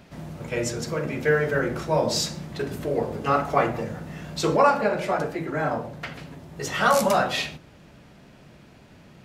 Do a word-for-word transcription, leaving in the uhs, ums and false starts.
Okay, so it's going to be very, very close to the four, but not quite there. So what I've got to try to figure out is how much